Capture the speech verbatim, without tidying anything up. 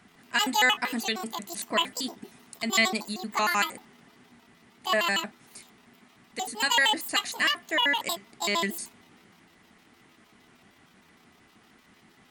under one hundred fifty square feet. And then you got the, there's another section after, it is